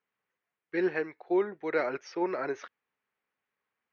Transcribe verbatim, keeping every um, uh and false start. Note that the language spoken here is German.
Wilhelm Kohl wurde als Sohn eines